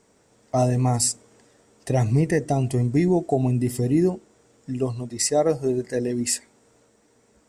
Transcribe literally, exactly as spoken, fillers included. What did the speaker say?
Además, transmite tanto en vivo como en diferido los noticiarios de Televisa.